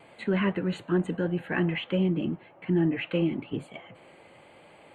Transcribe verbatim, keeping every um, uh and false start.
who have the responsibility for understanding can understand, he said.